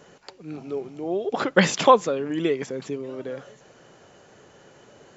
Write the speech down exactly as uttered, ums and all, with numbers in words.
no no restaurants are really expensive over there